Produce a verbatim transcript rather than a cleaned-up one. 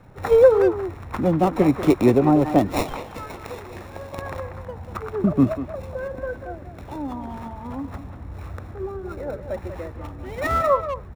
They're not going to get you, they're my offense. Aww. Come on. You look like a good mom. No!